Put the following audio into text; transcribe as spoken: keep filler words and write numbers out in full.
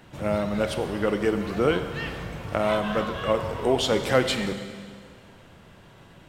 Um, and that's what we've got to get them to do. Um, but also coaching them.